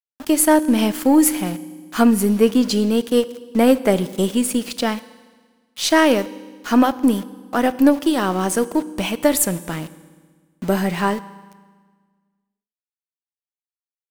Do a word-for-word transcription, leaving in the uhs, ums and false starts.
کے ساتھ محفوظ ہیں، ہم زندگی جینے کے نئے طریقے ہی سیکھ جائیں۔ شاید ہم اپنی اور اپنوں کی آوازوں کو بہتر سن پائیں۔ بہرحال